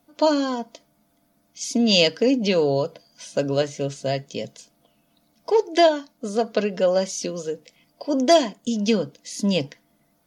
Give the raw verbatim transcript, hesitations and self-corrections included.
Пад. Снег идет, согласился отец. Куда? Запрыгала Сюзет. Куда идет снег?